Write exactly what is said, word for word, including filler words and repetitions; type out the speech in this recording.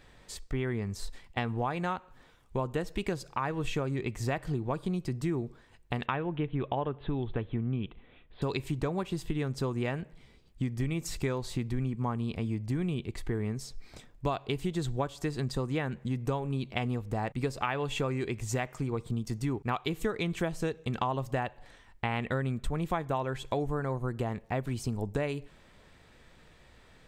experience. And why not? Well, that's because I will show you exactly what you need to do, and I will give you all the tools that you need. So if you don't watch this video until the end, you do need skills, you do need money, and you do need experience. But if you just watch this until the end, you don't need any of that, because I will show you exactly what you need to do. Now, if you're interested in all of that and earning twenty-five dollars over and over again every single day,